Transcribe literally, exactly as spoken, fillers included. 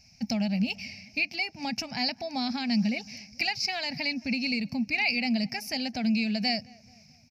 தொடரணி Idlib மற்றும் Aleppo மாகாணங்களில் கிளர்ச்சியாளர்களின் பிடியில் இருக்கும் பிற இடங்களுக்கு செல்ல தொடங்கியுள்ளது.